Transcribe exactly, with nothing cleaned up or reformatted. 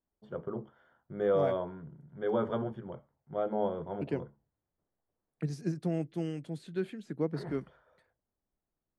c'est un peu long. Mais, Ouais. euh, mais ouais, vraiment film, ouais. Ouais, non, euh, vraiment Ok. cool, ouais. Et c- et ton, ton, ton style de film, c'est quoi? Parce que